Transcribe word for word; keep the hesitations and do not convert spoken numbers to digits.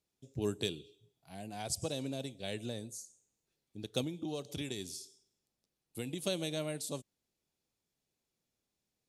portal, and as per M N R E guidelines, in the coming two or three days, twenty-five megawatts of